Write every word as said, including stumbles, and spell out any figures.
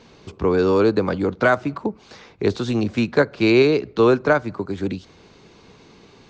los proveedores de mayor tráfico. Esto significa que todo el tráfico que se origina